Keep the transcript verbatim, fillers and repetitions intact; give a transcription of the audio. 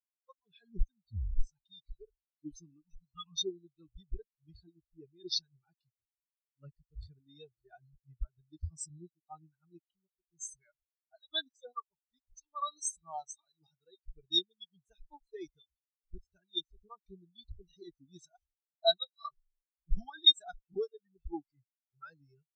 الحل فهمتي بصح كي يكبر يوصل لواحد الدرجه وين يبدا يبرد ما يخلي فيا ما يرجعني معاك كيف الله يكثر خير ليا اللي علمتني بعد اللي خاصني تلقاني نعاملك كيما الطفل الصغير على بالك سهله طفلي تما راني صغار صح الواحد راه يكبر دائما يقول زحفه وفايته فاتت عليا فتره كان اللي يدخل حياتي يزعف انا نعرف هو اللي يزعف هو اللي نبروكي مع ليا